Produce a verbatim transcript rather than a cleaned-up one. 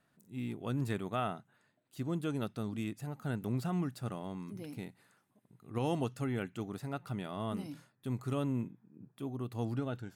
이 원재료가 기본적인 어떤 우리 생각하는 농산물처럼 네. 이렇게 러 머터리얼 쪽으로 생각하면 네. 좀 그런 쪽으로 더 우려가 될